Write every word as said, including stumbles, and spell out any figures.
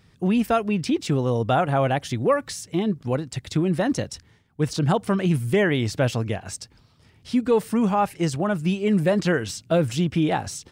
We thought we'd teach you a little about how it actually works and what it took to invent it, with some help from a very special guest. Hugo Fruehauf is one of the inventors of G P S,